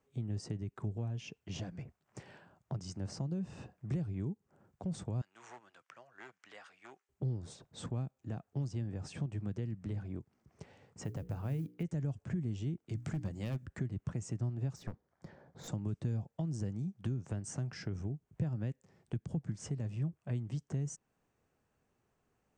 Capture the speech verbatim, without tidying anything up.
il ne se décourage jamais. En mille neuf cent neuf, Blériot conçoit un nouveau monoplan, le Blériot onze, soit la onzième version du modèle Blériot. Cet appareil est alors plus léger et plus maniable que les précédentes versions. Son moteur Anzani de vingt-cinq chevaux permet de propulser l'avion à une vitesse